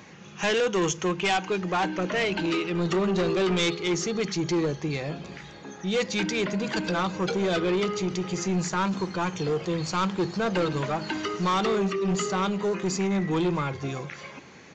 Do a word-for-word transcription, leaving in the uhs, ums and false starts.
Hello दोस्तों, क्या आपको एक बात पता है कि अमेज़न जंगल में एक ऐसी भी चींटी रहती है। ये चींटी इतनी खतरनाक होती है, अगर ये चींटी किसी इंसान को काट ले तो इंसान को इतना दर्द होगा मानो इंसान को किसी ने गोली मार दी हो।